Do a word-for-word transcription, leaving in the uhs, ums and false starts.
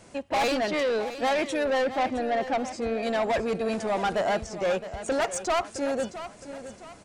Very true. Very true, very pertinent when it comes to, you know, what we're doing to our Mother Earth today. So let's talk to the